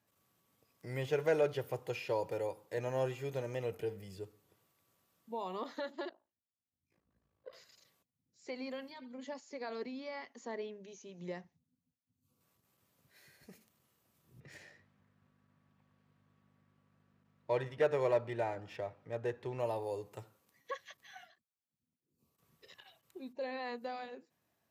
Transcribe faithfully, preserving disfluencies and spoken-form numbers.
Il mio cervello oggi ha fatto sciopero e non ho ricevuto nemmeno il preavviso. Buono. Se l'ironia bruciasse calorie, sarei invisibile. Ho litigato con la bilancia, mi ha detto uno alla volta. Tremenda questa.